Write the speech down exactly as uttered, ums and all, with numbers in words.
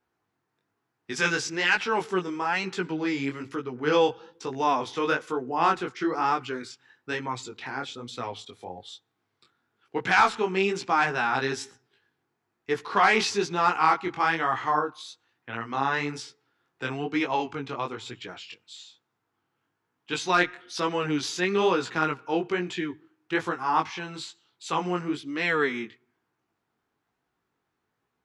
He says it's natural for the mind to believe and for the will to love, so that for want of true objects, they must attach themselves to false. What Pascal means by that is, if Christ is not occupying our hearts and our minds, then we'll be open to other suggestions. Just like someone who's single is kind of open to different options, someone who's married